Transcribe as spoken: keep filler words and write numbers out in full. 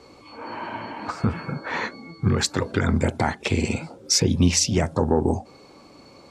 Nuestro plan de ataque se inicia, Tobobo.